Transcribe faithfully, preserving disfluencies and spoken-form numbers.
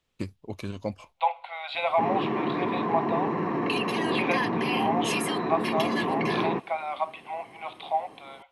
Ok, ok, je comprends. Donc, euh, généralement, je me réveille le matin, direct, je mange la salle, je m'entraîne ca- rapidement, une heure trente.